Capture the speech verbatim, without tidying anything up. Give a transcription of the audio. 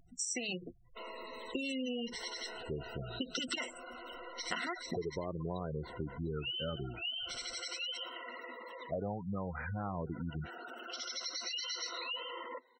Sí. Y, y que, que ajá. So the bottom line is forgive others. I don't know how to even